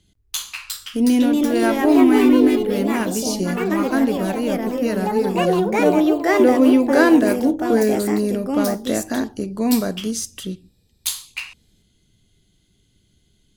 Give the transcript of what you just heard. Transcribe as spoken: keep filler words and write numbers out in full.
I nino dwe abongwen me dwe me abicel mwaka alip aryo ki pyera aryo gi angwen, lobo Uganda gukwero nino pa Oteka i Gomba District.